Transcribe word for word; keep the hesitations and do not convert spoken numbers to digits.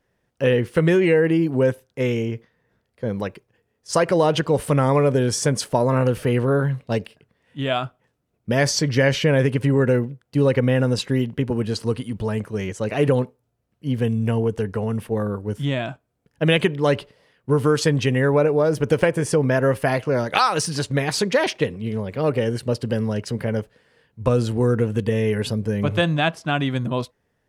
a familiarity with a kind of like psychological phenomena that has since fallen out of favor. Like, yeah, mass suggestion. I think if you were to do like a man on the street, people would just look at you blankly. It's like, I don't even know what they're going for with. Yeah. I mean, I could like reverse engineer what it was, but the fact that it's so matter of factly like, oh, this is just mass suggestion. You're like, okay, this must have been like some kind of buzzword of the day or something. But then that's not even the most